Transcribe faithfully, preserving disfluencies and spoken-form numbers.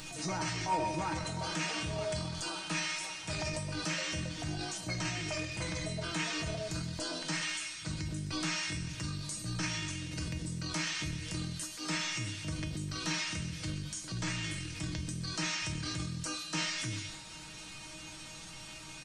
Drop, oh, right.